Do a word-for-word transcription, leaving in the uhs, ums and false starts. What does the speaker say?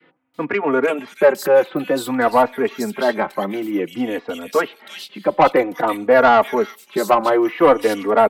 În primul rând, sper că sunteți dumneavoastră și întreaga familie bine sănătoși și că poate în Canberra a fost ceva mai ușor de îndurat